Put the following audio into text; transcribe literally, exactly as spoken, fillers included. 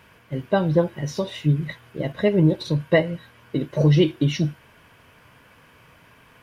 Elle parvient à s'enfuir et à prévenir son père, mais le projet échoue.